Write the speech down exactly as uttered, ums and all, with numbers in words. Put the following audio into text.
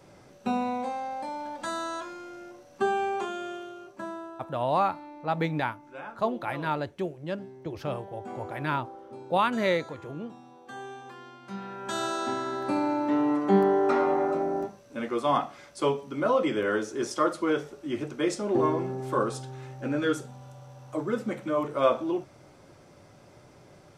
Đó là bình đẳng, không cái nào là chủ nhân, chủ sở của, của cái nào. Quan hệ của chúng. And it goes on. So the melody there is it starts with you hit the bass note alone first, and then there's a rhythmic note, a uh, little